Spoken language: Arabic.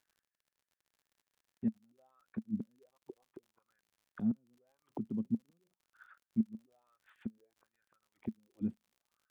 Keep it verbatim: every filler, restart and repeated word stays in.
يعني أنا كان بقى لي أنا اتمرنت من زمان، أنا زمان كنت باتمرّن من وأنا في تانية ثانوي كده، أولى ثانوي.